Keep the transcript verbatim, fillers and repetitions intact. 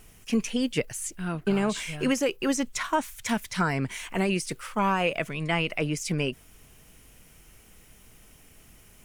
contagious. Oh, gosh, you know, yeah. it was a it was a tough, tough time. And I used to cry every night. I used to make